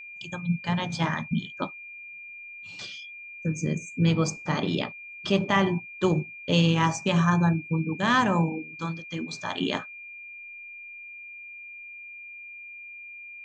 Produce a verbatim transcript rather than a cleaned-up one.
Dominicana ya han ido. Entonces, me gustaría. ¿Qué tal tú? Eh, ¿has viajado a algún lugar o dónde te gustaría?